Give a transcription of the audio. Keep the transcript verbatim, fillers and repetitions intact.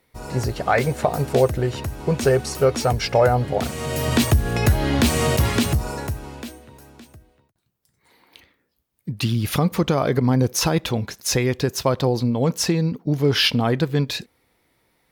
die sich eigenverantwortlich und selbstwirksam steuern wollen. Die Frankfurter Allgemeine Zeitung zählte zweitausendneunzehn Uwe Schneidewind